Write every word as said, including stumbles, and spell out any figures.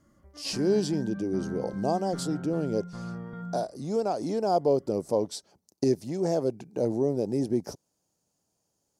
choosing to do his will, not actually doing it. Uh, you and I, you and I both know, folks, if you have a, a room that needs to be cleaned,